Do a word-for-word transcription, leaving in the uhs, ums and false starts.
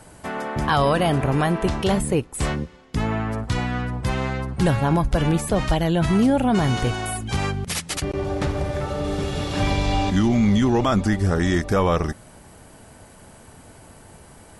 Ahora en Romantic Classics nos damos permiso para los New Romantics. Y un New Romantic, ahí estaba